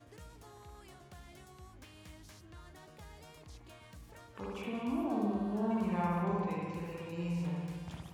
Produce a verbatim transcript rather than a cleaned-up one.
Почему у Бога не работает телевизор?